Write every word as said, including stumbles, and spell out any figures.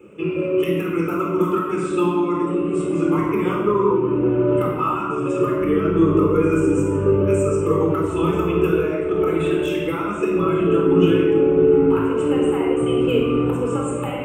que é interpretada por outra pessoa, que você vai criando camadas, você vai criando talvez esses, essas provocações ao intelecto para chegar nessa imagem de algum jeito. A gente percebe assim, que as pessoas